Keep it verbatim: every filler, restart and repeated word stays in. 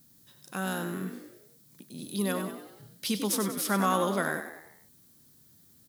um, you know, people from, from all over.